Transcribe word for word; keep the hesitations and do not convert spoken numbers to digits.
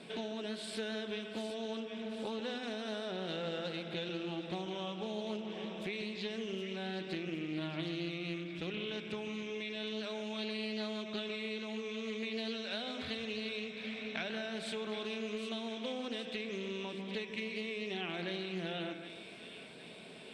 السابقون أولئك المقربون في جنات النعيم ثلة من الأولين وقليل من الآخرين على سرر موضونة متكئين عليها